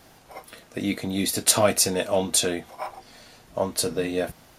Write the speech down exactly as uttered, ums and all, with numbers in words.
that you can use to tighten it onto onto the uh,